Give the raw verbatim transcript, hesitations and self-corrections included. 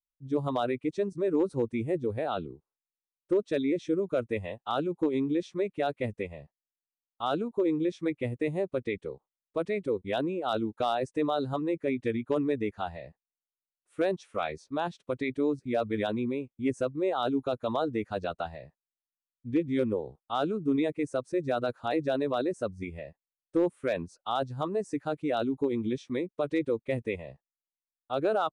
जो हमारे किचन्स में रोज होती है, जो है आलू। तो चलिए शुरू करते हैं। आलू को इंग्लिश में क्या कहते हैं? आलू को इंग्लिश में कहते हैं पोटैटो। पोटैटो यानी आलू का इस्तेमाल हमने कई तरीकों में देखा है। फ्रेंच फ्राइज, मैश्ड पोटैटोज या बिरयानी में, ये सब में आलू का कमाल देखा जाता है। डिड यू नो, आलू दुनिया के सबसे ज्यादा खाए जाने वाले सब्जी है। तो फ्रेंड्स, आज हमने सीखा कि आलू को इंग्लिश में पोटैटो कहते हैं। अगर आप